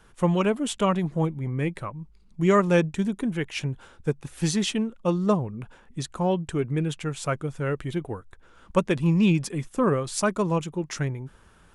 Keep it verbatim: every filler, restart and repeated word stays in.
From whatever starting point we may come, we are led to the conviction that the physician alone is called to administer psychotherapeutic work, but that he needs a thorough psychological training.